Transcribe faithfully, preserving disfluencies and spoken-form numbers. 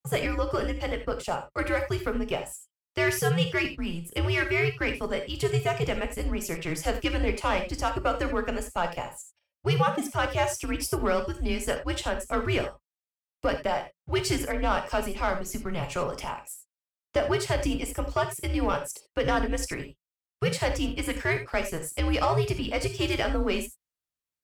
at your local independent bookshop or directly from the guests. There are so many great reads, and we are very grateful that each of these academics and researchers have given their time to talk about their work on this podcast. We want this podcast to reach the world with news that witch hunts are real, but that witches are not causing harm with supernatural attacks. That witch hunting is complex and nuanced, but not a mystery. Witch hunting is a current crisis, and we all need to be educated on the ways